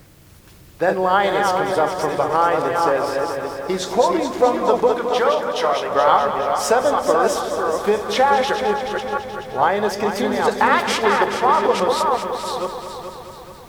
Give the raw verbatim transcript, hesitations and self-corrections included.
Then Linus comes up from behind and says, he's quoting from the book of Job, Charlie Brown, seventh verse, fifth chapter. Linus continues, actually the problem of